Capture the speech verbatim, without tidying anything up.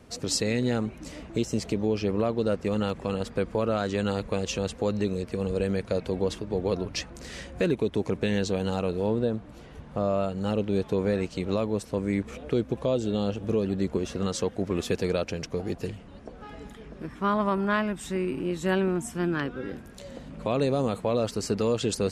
Vaskrsenja, istinski Božje blagodati, ona koja nas preporađa, ona koja će nas podignuti u ono vrijeme kada to Gospod Bog odluči. Veliko je to ukrpljenje za ovaj narod ovdje. A, narodu je to veliki blagoslov i to i pokazuje naš broj ljudi koji su danas okupili u Svetoj Gračaničkoj obitelji. Hvala vam najljepše i želim vam sve najbolje. Hvala i vama, hvala što ste došli, što